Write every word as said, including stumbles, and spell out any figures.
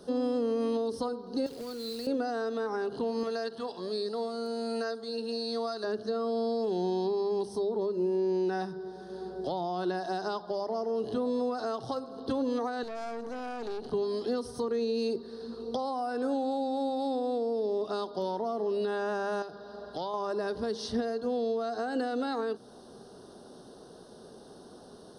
مصدق لما معكم لتؤمنن به ولتنصرنه قال أأقررتم وأخذتم على ذلكم إصري قالوا أقررنا قال فاشهدوا وأنا معكم